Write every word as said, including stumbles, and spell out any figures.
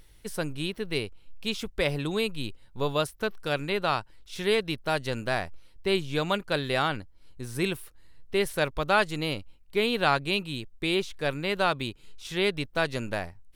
संगीत दे किश पहलुएं गी व्यवस्थत करने दा श्रेय दित्ता जंदा ऐ, ते यमन कल्याण, ज़ीलफ ते सर्पदा जनेह् केईं रागें गी पेश करने दा बी श्रेय दित्ता जंदा ऐ।